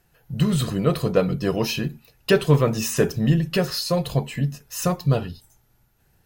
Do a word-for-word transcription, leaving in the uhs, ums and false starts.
douze rue Notre-Dame des Rochers, quatre-vingt-dix-sept mille quatre cent trente-huit Sainte-Marie